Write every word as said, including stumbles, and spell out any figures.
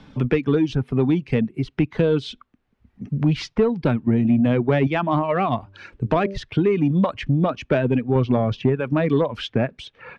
the big loser for the weekend is because we still don't really know where Yamaha are. The bike is clearly much, much better than it was last year. They've made a lot of steps.